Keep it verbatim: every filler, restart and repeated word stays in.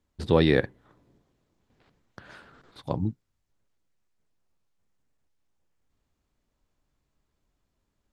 とはいえ、そっか、む